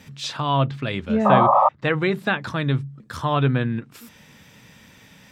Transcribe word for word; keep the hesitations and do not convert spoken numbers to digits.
charred flavour. Yeah. So there is that kind of cardamom